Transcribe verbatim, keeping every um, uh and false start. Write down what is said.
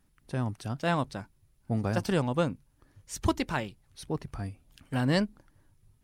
짜영업자. 짜영업자. 뭔가요? 짜투리 영업은 스포티파이. 스포티파이라는